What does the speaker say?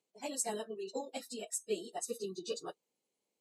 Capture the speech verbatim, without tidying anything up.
The Halo scanner will read all F D X B, that's fifteen digit,